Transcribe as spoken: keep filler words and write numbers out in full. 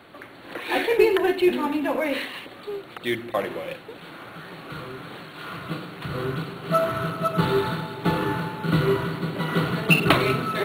I can be in the hood too, Tommy, don't worry. Dude, party boy.